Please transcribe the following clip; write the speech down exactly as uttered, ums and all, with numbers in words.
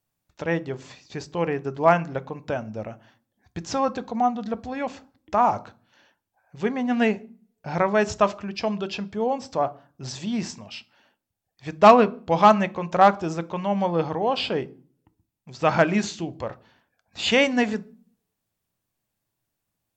трейдів в історії дедлайн для контендера. Підсилити команду для плей-офф? Так. Виміняний гравець став ключом до чемпіонства? Звісно ж. Віддали поганий контракт і зекономили грошей? Взагалі супер. Ще й не від...